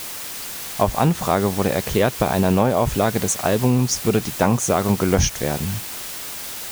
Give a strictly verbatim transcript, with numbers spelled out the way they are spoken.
Auf Anfrage wurde erklärt, bei einer Neuauflage des Albums würde die Danksagung gelöscht werden.